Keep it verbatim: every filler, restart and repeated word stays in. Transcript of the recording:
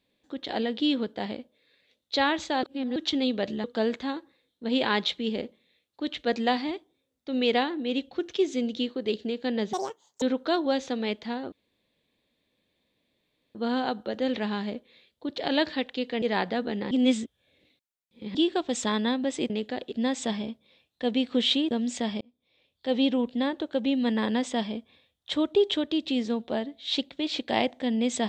कुछ अलग ही होता है। चार साल में कुछ नहीं बदला, कल था वही आज भी है। कुछ बदला है तो मेरा मेरी खुद की ज़िंदगी को देखने का नज़रिया। जो रुका हुआ समय था वह अब बदल रहा है, कुछ अलग हटके का इरादा बना। जिंदगी का फसाना बस इतने का इतना सा है, कभी खुशी गम सा है, कभी रूठना तो कभी मनाना सा है। छोटी छोटी चीज़ों पर शिकवे शिकायत करने सा